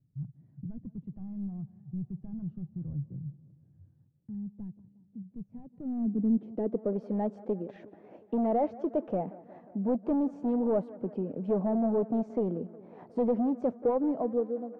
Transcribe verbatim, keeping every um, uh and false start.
Давайте почитаємо Єфесянам шостий розділ. Так, з десятого будемо читати по вісімнадцятий вірш. «І нарешті таке, будьте міцні в Господі, в Його могутній силі, зодягніться в повний обладунок